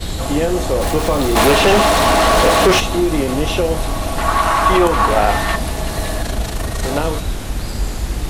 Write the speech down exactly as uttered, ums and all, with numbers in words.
P M, so I'll flip on the ignition, so I'll push through the initial field blast. So now